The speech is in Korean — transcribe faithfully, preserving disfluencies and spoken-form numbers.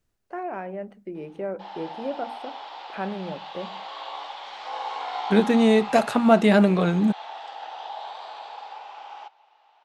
딸 아이한테도 얘기 얘기해봤어? 반응이 어때? 그랬더니 딱 한마디 하는 걸